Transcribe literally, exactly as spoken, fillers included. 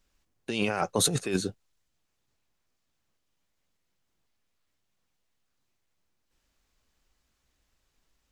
Sim, ah, com certeza.